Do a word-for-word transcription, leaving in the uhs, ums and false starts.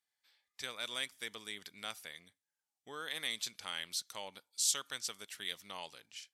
till at length they believed nothing, were in ancient times called serpents of the tree of knowledge.